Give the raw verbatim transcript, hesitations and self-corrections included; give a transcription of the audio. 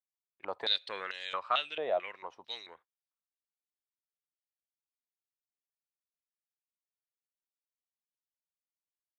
Y los tienes todo en el hojaldre y al horno, supongo.